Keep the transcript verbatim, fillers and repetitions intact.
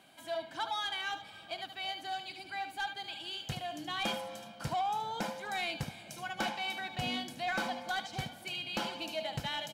So come on out in the fan zone. You can grab something to eat, get a nice cold drink. It's one of my favorite bands. They're on the Clutch Hit C D. You can get that.